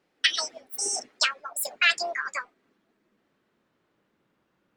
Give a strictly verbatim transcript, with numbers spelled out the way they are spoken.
但係唔知有無小巴經嗰度